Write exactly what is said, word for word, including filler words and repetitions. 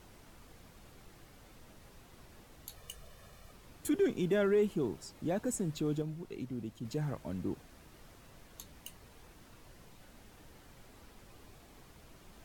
Tudun Idanre Hills ya kasance wajen buɗe ido da ke jihar Ondo.